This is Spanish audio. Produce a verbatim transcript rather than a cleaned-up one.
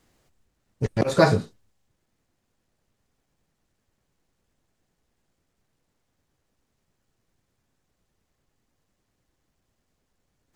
En los casos.